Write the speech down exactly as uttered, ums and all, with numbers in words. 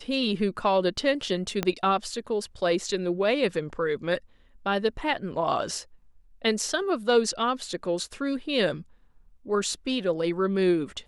he who called attention to the obstacles placed in the way of improvement by the patent laws, and some of those obstacles through him were speedily removed.